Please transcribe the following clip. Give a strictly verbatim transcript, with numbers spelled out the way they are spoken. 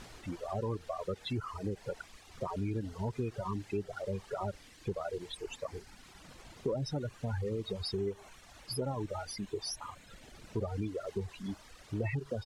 دیوار اور باورچی خانے تک تعمیر نو کے کام کے دائرہ کار کے بارے میں سوچتا ہوں تو ایسا لگتا ہے جیسے ذرا اداسی کے ساتھ پرانی یادوں کی لہر کا